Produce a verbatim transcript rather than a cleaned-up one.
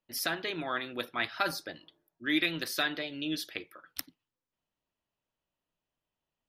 Sunday morning with my husband, reading the Sunday newspaper.